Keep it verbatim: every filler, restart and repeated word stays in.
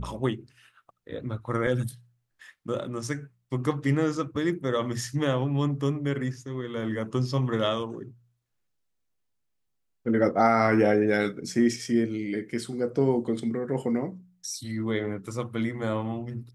Ah, güey, eh, me acordé de la- No, no sé tú qué opinas de esa peli, pero a mí sí me daba un montón de risa, güey, la del gato ensombrerado, güey. El gato- Ah, ya, ya, ya. Sí, sí, sí, el, el que es un gato con sombrero rojo, ¿no? Sí, güey, neta, esa peli me daba un